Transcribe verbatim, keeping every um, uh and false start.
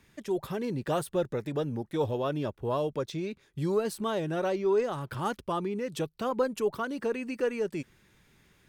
ચોખાની નિકાસ પર પ્રતિબંધ મૂક્યો હોવાની અફવાઓ પછી યુ.એસ.માં એન.આર.આઈ.ઓએ આઘાત પામીને જથ્થાબંધ ચોખાની ખરીદી કરી હતી.